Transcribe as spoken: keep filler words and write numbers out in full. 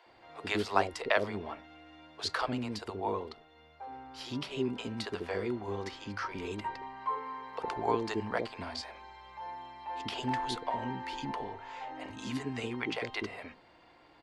who gives light to everyone, was coming into the world. He came into the very world he created, but the world didn't recognize him. He came to his own people, and even they rejected him.